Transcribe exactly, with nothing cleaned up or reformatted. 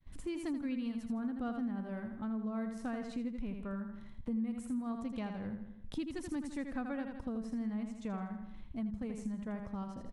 Place these ingredients one above another on a large sized sheet of paper, then mix them well together. Keep this mixture covered up close in a nice jar and place in a dry closet.